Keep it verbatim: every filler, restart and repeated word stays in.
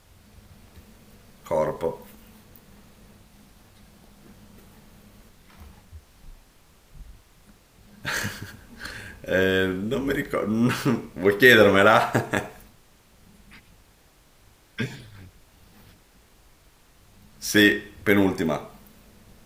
Corpo. Eh, non mi ricordo. Vuoi chiedermela? Sì, penultima.